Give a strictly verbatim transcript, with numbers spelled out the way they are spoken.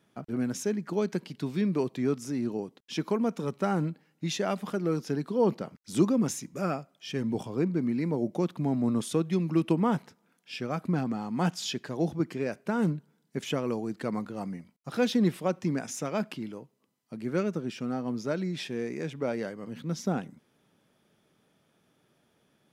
ומנסה לקרוא את הכיתובים באותיות זהירות, שכל מטרתן היא שאף אחד לא ירצה לקרוא אותם. זו גם הסיבה שהם בוחרים במילים ארוכות כמו מונוסודיום גלוטומט, שרק מהמאמץ שכרוך בקריאתן אפשר להוריד כמה גרמים. אחרי שנפרדתי מעשרה קילו, הגברת הראשונה רמזה לי שיש בעיה עם המכנסיים.